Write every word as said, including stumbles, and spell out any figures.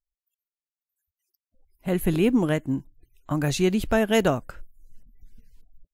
Helfe Leben retten. Engagier dich bei Redok.